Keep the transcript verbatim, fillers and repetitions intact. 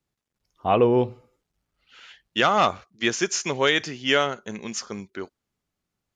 Hallo. Ja, wir sitzen heute hier in unserem Büro.